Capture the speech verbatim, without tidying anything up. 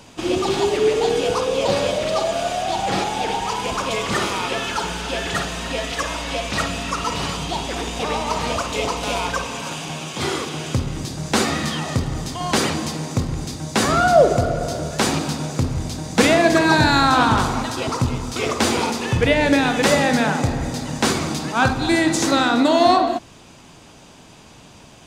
Время, время. Отлично. Ну.